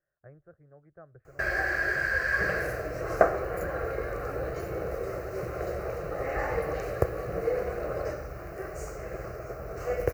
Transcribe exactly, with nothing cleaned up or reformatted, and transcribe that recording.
האם צריך לנהוג איתם בשלום?